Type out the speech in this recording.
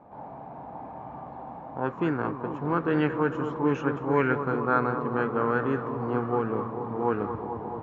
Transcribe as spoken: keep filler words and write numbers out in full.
Афина, почему ты не хочешь слушать волю, когда она тебе говорит не волю, волю?